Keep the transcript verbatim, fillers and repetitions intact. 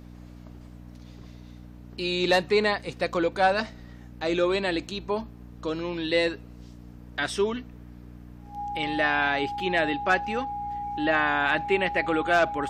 Y la antena está colocada, ahí lo ven al equipo, con un L E D azul en la esquina del patio. La antena está colocada por